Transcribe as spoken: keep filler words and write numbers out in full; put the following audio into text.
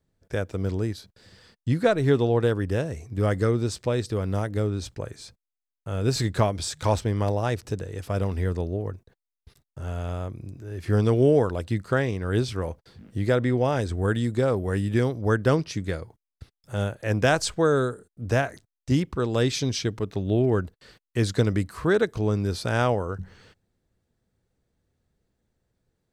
that, the Middle East. You got to hear the Lord every day. Do I go to this place? Do I not go to this place? Uh, this could cost, cost me my life today if I don't hear the Lord. Um, if you're in the war like Ukraine or Israel, you got to be wise. Where do you go? Where you don't? Where don't you go? Uh, and that's where that deep relationship with the Lord is going to be critical in this hour.